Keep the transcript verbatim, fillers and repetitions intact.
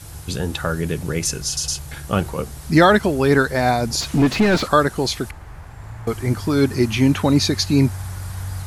and targeted races, unquote. The article later adds, Natina's articles for include a June twenty sixteen